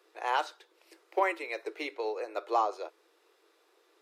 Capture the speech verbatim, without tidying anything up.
asked, pointing at the people in the plaza.